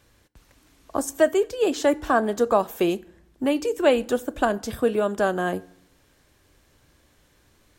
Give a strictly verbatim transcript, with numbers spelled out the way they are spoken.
Os fyddi di eisiau paned o goffi, wnei di ddweud wrth y plant i chwilio amdana i.